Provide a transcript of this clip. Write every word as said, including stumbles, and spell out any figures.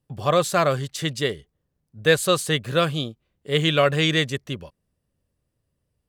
ଭରସା ରହିଛି ଯେ ଦେଶ ଶୀଘ୍ର ହିଁ ଏହି ଲଢ଼େଇରେ ଜିତିବ ।